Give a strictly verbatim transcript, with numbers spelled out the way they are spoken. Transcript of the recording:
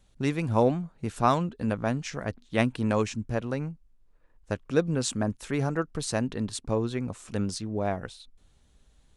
Leaving home, he found in a venture at Yankee notion peddling that glibness meant three hundred percent in disposing of flimsy wares.